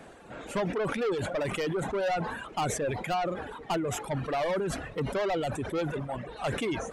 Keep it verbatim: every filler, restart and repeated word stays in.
son proclives para que ellos puedan acercar a los compradores en todas las latitudes del mundo. Aquí